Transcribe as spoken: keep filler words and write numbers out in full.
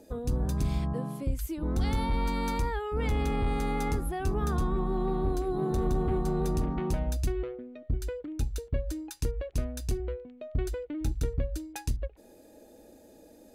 The face you wear is the wrong.